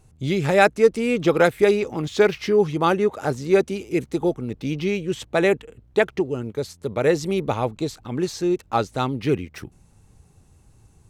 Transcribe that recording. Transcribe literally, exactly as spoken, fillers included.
یہِ حیاتیٲتی جغرافیائی عُنصر چھُ ہمالیہُک ارضیٲتی ارتقاءُک نتیجہِ یُس پلیٹ ٹیکٹونِکس تہٕ براعظمی بہاو کِس عملہِ سۭتۍ از تام جٲری چھُ۔